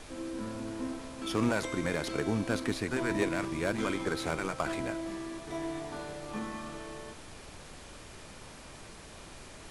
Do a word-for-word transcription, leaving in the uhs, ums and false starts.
Son las primeras preguntas que se debe llenar diario al ingresar a la página.